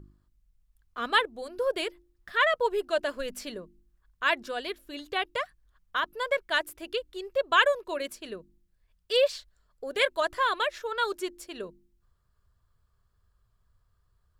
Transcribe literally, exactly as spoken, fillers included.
আমার বন্ধুদের খারাপ অভিজ্ঞতা হয়েছিল আর জলের ফিল্টারটা আপনাদের কাছ থেকে কিনতে বারণ করেছিল। ইস, ওদের কথা আমার শোনা উচিত ছিল।